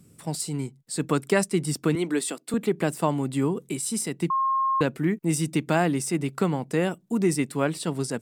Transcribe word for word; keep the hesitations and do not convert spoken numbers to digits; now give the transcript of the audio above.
Francini. Ce podcast est disponible sur toutes les plateformes audio et si cet épisode vous a plu, n'hésitez pas à laisser des commentaires ou des étoiles sur vos applications.